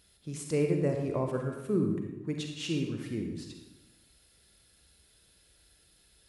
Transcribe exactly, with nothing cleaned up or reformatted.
He stated that he offered her food, which she refused.